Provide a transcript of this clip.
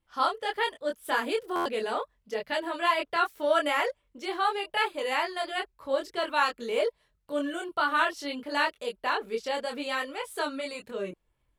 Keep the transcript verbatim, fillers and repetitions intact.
हम तखन उत्साहित भऽ गेलहुँ जखन हमरा एकटा फोन आयल जे हम एकटा हेरायल नगरक खोज करबाक लेल कुन लुन पहाड़ शृंखलाक एकटा विशद अभियानमे सम्मिलित होइ।